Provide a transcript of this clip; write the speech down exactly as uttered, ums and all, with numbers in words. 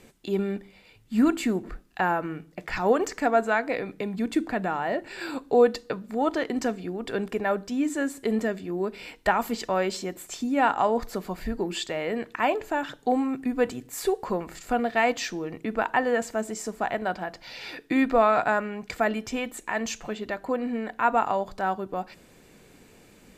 im YouTube-Account, ähm, kann man sagen, im, im YouTube-Kanal und wurde interviewt. Und genau dieses Interview darf ich euch jetzt hier auch zur Verfügung stellen, einfach um über die Zukunft von Reitschulen, über alles das, was sich so verändert hat, über ähm, Qualitätsansprüche der Kunden, aber auch darüber,